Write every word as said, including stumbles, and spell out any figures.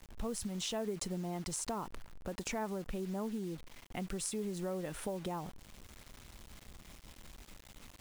The postman shouted to the man to stop, but the traveler paid no heed and pursued his road at full gallop.